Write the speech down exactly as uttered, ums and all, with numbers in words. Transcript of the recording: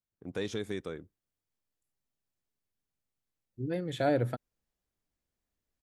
انت ايه شايف ايه طيب؟ والله مش عارف.